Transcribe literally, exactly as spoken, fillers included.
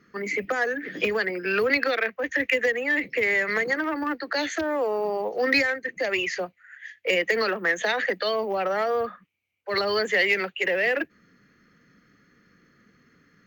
municipal, y bueno, y la única respuesta que he tenido es que mañana vamos a tu casa o un día antes te aviso. Eh, tengo los mensajes todos guardados por la duda si alguien los quiere ver.